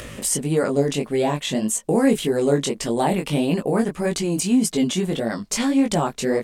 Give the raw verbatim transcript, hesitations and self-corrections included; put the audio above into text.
severe allergic reactions, or if you're allergic to lidocaine or the proteins used in Juvederm. Tell your doctor